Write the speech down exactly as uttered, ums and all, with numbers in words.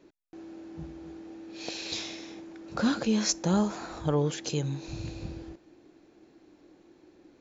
как я стал русским